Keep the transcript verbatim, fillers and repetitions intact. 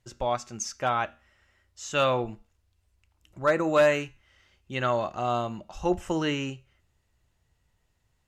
Boston Scott. So right away, you know, um, hopefully